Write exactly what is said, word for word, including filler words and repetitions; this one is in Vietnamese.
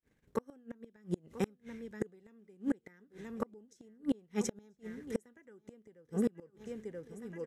có hơn năm mươi ba nghìn em từ mười lăm đến mười tám, có bốn mươi chín nghìn hai trăm em. Thời gian bắt đầu tiêm từ đầu tháng mười một, tiêm từ đầu tháng mười một.